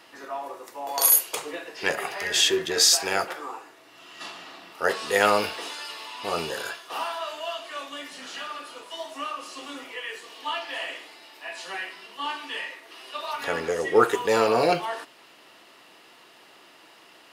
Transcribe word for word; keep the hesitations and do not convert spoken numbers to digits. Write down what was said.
Now, this should just snap right down on there. Welcome, ladies and gentlemen, to the Full Throttle Salute. It is Monday. That's right, Monday. Kind of got to work it down on.